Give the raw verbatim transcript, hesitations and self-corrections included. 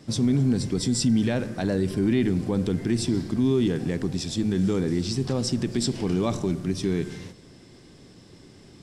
Más o menos una situación similar a la de febrero en cuanto al precio del crudo y a la cotización del dólar. Y allí se estaba siete pesos por debajo del precio de,